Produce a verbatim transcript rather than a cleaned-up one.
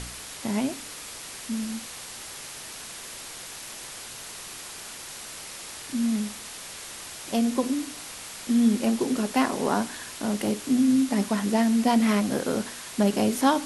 Đấy. Ừ. Ừ. Em cũng ừ, em cũng có tạo uh, uh, cái tài khoản gian gian hàng ở mấy cái shop